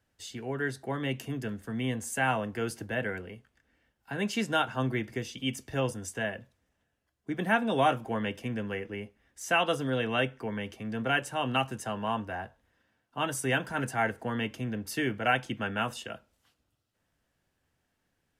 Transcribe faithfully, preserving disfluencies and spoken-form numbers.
She orders Gourmet Kingdom for me and Sal and goes to bed early. I think she's not hungry because she eats pills instead. We've been having a lot of Gourmet Kingdom lately. Sal doesn't really like Gourmet Kingdom, but I tell him not to tell Mom that. Honestly, I'm kind of tired of Gourmet Kingdom too, but I keep my mouth shut.